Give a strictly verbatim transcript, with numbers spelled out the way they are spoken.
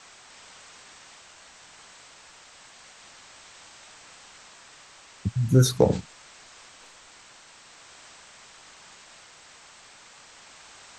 本当ですか？